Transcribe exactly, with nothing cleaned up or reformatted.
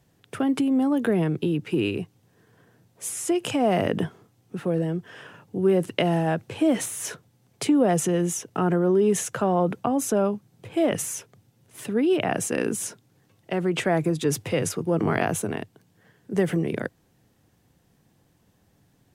twenty milligram E P. Sickhead before them with a Piss, two S's, on a release called also Piss, three S's. Every track is just Piss with one more S in it. They're from New York.